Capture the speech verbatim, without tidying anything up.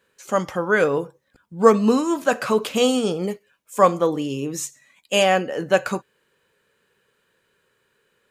from Peru, remove the cocaine from the leaves, and the cocaine